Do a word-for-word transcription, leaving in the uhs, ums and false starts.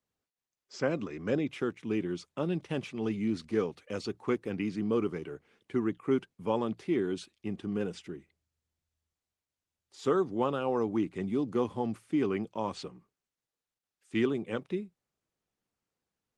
Sadly, many church leaders unintentionally use guilt as a quick and easy motivator to recruit volunteers into ministry. Serve one hour a week and you'll go home feeling awesome. Feeling empty?